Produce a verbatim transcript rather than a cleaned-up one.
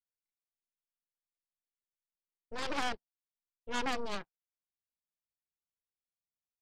Ngon hơn, ngon hơn nhỉ?